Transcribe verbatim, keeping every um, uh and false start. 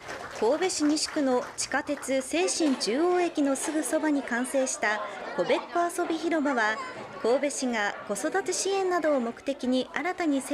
神戸市西区の地下鉄西新中央駅のすぐそばに完成したこべっこ遊び広場は、神戸市が子育て支援などを目的に新たに整